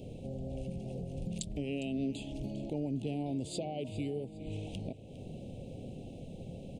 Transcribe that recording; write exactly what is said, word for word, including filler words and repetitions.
And going down the side here,